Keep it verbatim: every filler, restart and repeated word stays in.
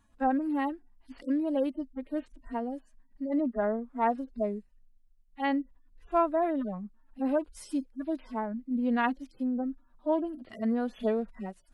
Birmingham has emulated the Crystal Palace and Edinburgh rival both, and, before very long, I hope to see every town in the United Kingdom holding its annual show of pets.